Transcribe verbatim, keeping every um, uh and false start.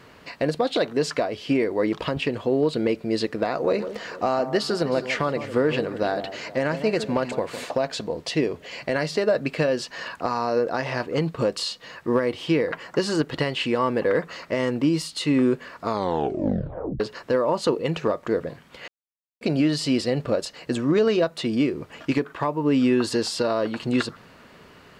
And it's much like this guy here, where you punch in holes and make music that way. Uh, this is an electronic version of that, and I think it's much more flexible too. And I say that because uh, I have inputs right here. This is a potentiometer, and these two, uh, they're also interrupt driven. You can use these inputs. It's really up to you. You could probably use this, uh, you can use a